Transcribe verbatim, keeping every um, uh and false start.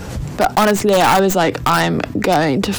But honestly, I was like, I'm going to